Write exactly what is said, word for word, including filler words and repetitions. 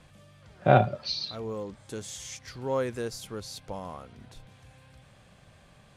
Pass. I will destroy this respond.